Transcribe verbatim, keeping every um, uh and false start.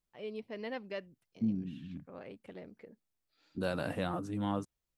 يعني فنانة بجد، يعني مش مم. هو اي كلام كده. لا لا، هي عظيمة عظيمة.